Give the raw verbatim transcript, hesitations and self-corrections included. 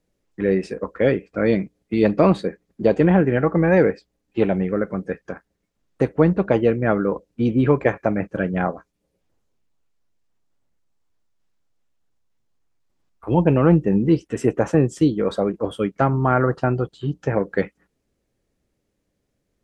Y le dice, ok, está bien. Y entonces, ¿ya tienes el dinero que me debes? Y el amigo le contesta, te cuento que ayer me habló y dijo que hasta me extrañaba. ¿Cómo que no lo entendiste? Si está sencillo, o sea, o soy tan malo echando chistes o qué.